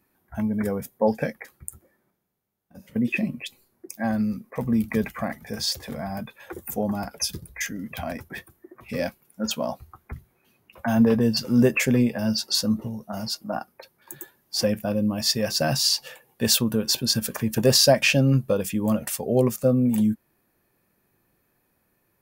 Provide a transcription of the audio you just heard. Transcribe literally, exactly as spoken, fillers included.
I'm going to go with Baltic. That's already changed. And probably good practice to add format true type here as well. And it is literally as simple as that. Save that in my C S S. This will do it specifically for this section, but if you want it for all of them, you